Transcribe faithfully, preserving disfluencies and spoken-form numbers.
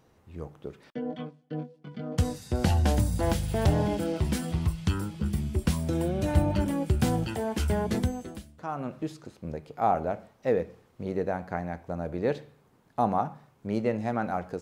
yoktur. Karnın üst kısmındaki ağrılar evet mideden kaynaklanabilir ama midenin hemen arkasında